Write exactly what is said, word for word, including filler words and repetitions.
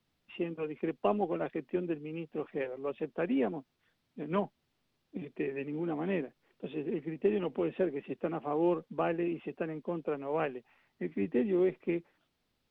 diciendo discrepamos con la gestión del ministro Heber, ¿lo aceptaríamos? Eh, no, este, de ninguna manera. Entonces el criterio no puede ser que si están a favor vale y si están en contra no vale. El criterio es que